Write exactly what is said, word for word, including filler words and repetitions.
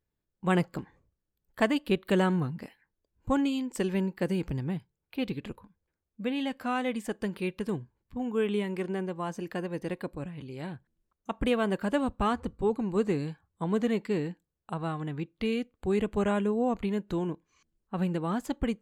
வணக்கம். கதை கேட்கலாம் வாங்க. பொன்னியின் செல்வன் கதை இப்போ நம்ம கேட்டுக்கிட்டு இருக்கோம். வெளியில் காலடி சத்தம் கேட்டதும் பூங்குழலி அங்கிருந்து அந்த வாசல் கதவை திறக்க போறா இல்லையா? அப்படி அவள் அந்த கதவை பார்த்து போகும்போது அமுதனுக்கு அவள் அவனை விட்டே போயிட போறாளோ அப்படின்னு தோணும். அவள் இந்த வாசப்படி